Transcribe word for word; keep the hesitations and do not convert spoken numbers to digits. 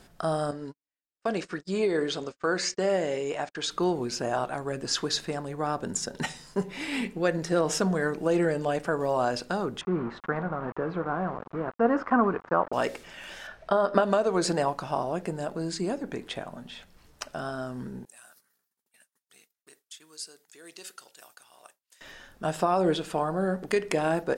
Um, funny, for years, on the first day after school was out, I read The Swiss Family Robinson. It wasn't until somewhere later in life I realized, oh, gee, stranded on a desert island. Yeah, that is kind of what it felt like. Uh, my mother was an alcoholic, and that was the other big challenge. Um, it, it, she was a very difficult alcoholic. My father is a farmer, good guy, but